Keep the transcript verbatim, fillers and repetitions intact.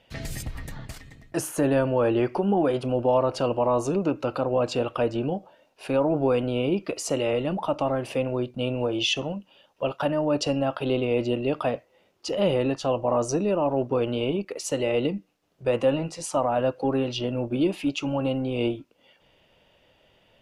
السلام عليكم. موعد مباراة البرازيل ضد كرواتيا القادمة في ربع نهائي كأس العالم قطر ألفين واثنين وعشرين، والقنوات الناقلة لهذا اللقاء. تأهلت البرازيل إلى ربع نهائي كأس العالم بعد الانتصار على كوريا الجنوبية في ثمن النهائي.